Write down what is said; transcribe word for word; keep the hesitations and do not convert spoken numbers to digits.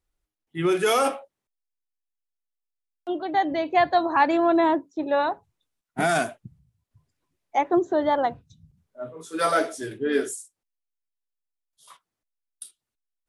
কি বলছো? অঙ্কটা দেখে এত ভারী মনে হচ্ছিল, হ্যাঁ এখন সোজা লাগছে। এখন সোজা লাগছে, বেশ।